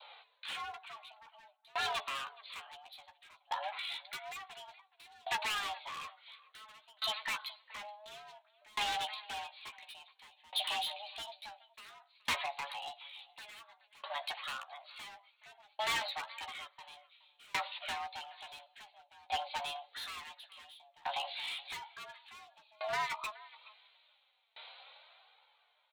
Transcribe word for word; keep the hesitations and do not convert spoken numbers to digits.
how a country would bring about something which is a problem, and nobody was the wiser. And I think you've got a new, very experienced Secretary of State for Education who seems to have bounced everybody in other government departments, so goodness knows what's going to happen in health buildings and in prison buildings and in higher education buildings. So I'm afraid this is more